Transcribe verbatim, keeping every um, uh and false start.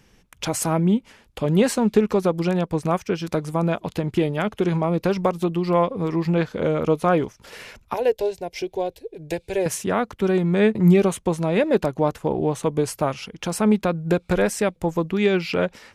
czasami to nie są tylko zaburzenia poznawcze, czy tak zwane otępienia, których mamy też bardzo dużo różnych rodzajów. Ale to jest na przykład depresja, której my nie rozpoznajemy tak łatwo u osoby starszej. Czasami ta depresja powoduje, że